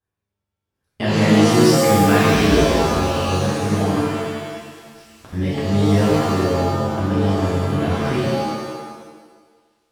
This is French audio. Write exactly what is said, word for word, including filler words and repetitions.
Et réaliser aussi que le mal est vraiment un mec meilleur que la manière dont on l'a pris.